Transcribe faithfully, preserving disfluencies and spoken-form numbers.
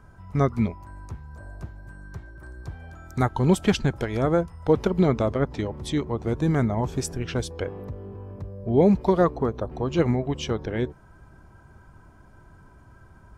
na dnu. Nakon uspješne prijave, potrebno je odabrati opciju Odvedi me na Office tri šezdeset pet. U ovom koraku je također moguće odrediti